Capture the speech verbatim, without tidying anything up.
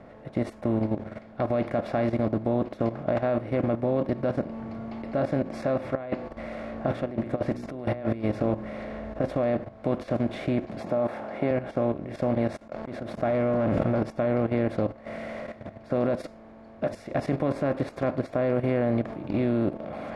which is to avoid capsizing of the boat. So I have here my boat. It doesn't it doesn't self-right actually because it's too heavy, so that's why I put some cheap stuff here. So there's only a piece of styro and another styro here, so so that's that's as simple as that. Just strap the styro here and you, you